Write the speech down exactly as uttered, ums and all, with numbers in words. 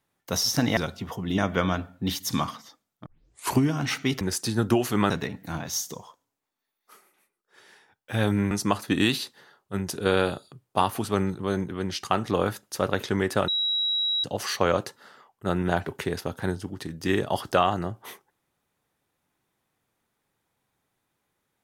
Das ist dann eher gesagt, die Probleme, wenn man nichts macht. Früher und später. Das ist nicht nur doof, wenn man denken, heißt es doch. Ähm, es macht wie ich und äh, barfuß über den, über, den, über den Strand läuft, zwei, drei Kilometer und aufscheuert und dann merkt, okay, es war keine so gute Idee, auch da, ne?